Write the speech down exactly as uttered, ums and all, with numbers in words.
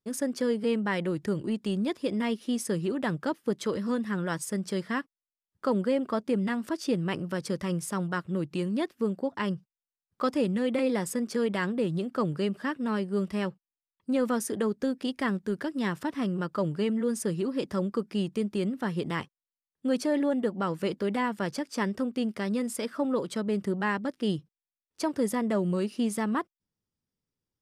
những sân chơi game bài đổi thưởng uy tín nhất hiện nay khi sở hữu đẳng cấp vượt trội hơn hàng loạt sân chơi khác. Cổng game có tiềm năng phát triển mạnh và trở thành sòng bạc nổi tiếng nhất Vương quốc Anh. Có thể nơi đây là sân chơi đáng để những cổng game khác noi gương theo. Nhờ vào sự đầu tư kỹ càng từ các nhà phát hành mà cổng game luôn sở hữu hệ thống cực kỳ tiên tiến và hiện đại. Người chơi luôn được bảo vệ tối đa và chắc chắn thông tin cá nhân sẽ không lộ cho bên thứ ba bất kỳ. Trong thời gian đầu mới khi ra mắt,